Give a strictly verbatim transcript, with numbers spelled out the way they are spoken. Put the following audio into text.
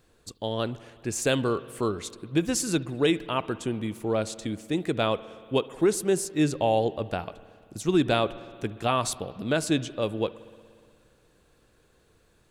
on December first. This is a great opportunity for us to think about what Christmas is all about. It's really about the gospel, the message of what